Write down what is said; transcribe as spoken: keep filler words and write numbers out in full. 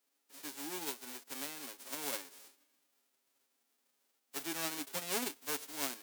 His rules and his commandments always. Or Deuteronomy twenty-eight, verse one.